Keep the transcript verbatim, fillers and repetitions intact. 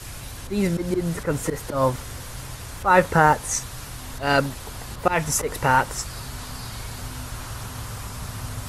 These minions consist of five parts, um, five to six parts.